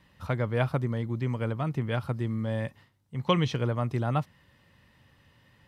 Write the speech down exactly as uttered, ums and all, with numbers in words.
אגב, ויחד עם האיגודים הרלוונטיים, ויחד עם, עם כל מי שרלוונטי לענף.